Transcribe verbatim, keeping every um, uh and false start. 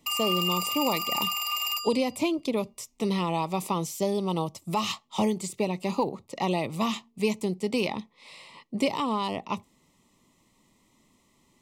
säger man fråga. Och det jag tänker åt den här, vad fan säger man åt, va? Har du inte spelat Kahoot? Eller va? Vet du inte det? Det är att